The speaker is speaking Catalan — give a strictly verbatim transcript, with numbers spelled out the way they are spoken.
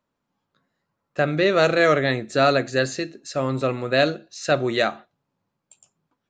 També va reorganitzar l'exèrcit segons el model savoià.